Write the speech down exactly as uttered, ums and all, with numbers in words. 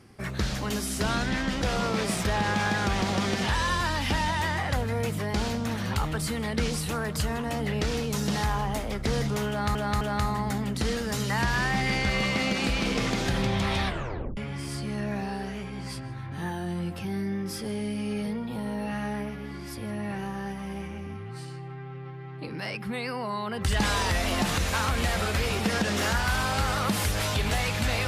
When the sun goes down, I had everything, opportunities for eternity, and I could belong, belong to the night. It's your eyes, I can see in your eyes, your eyes. You make me wanna die. I'll never be good enough. You make me